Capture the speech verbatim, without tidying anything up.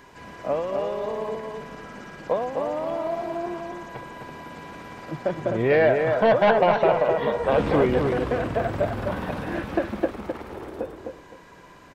Oh. Oh. Yeah. Yeah. That's sweet.